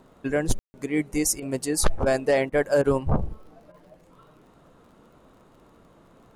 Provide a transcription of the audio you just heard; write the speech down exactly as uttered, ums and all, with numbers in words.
children to greet these images when they entered a room.